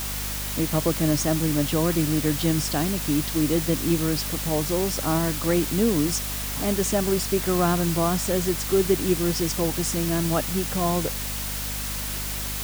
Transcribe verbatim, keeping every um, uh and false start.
Republican Assembly Majority Leader Jim Steineke tweeted that Evers' proposals are great news, and Assembly Speaker Robin Vos says it's good that Evers is focusing on what he called